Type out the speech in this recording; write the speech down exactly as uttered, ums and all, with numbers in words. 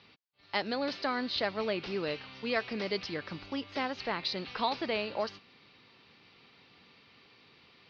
At Miller Starnes Chevrolet Buick, we are committed to your complete satisfaction. Call today or